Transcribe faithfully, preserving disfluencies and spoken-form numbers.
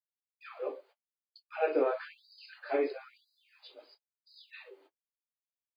あなたは神様に立ちます。